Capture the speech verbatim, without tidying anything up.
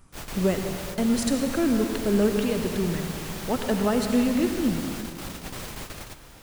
Well, and Mister Wicker looked alertly at the two men. What advice do you give me?